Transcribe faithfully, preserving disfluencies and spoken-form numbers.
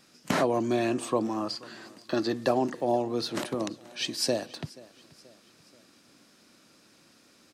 our man from us, and they don't always return, she said.